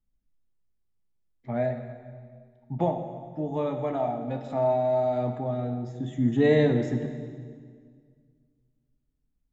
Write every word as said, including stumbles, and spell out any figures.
Ouais. Bon, pour euh, voilà, mettre à un point ce sujet, euh, c'était